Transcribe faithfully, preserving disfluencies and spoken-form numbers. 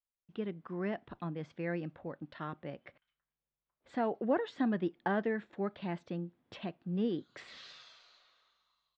get a grip on this very important topic. So what are some of the other forecasting techniques